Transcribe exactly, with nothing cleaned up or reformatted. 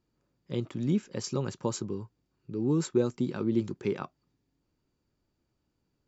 and to live as long as possible the world's wealthy are willing to pay up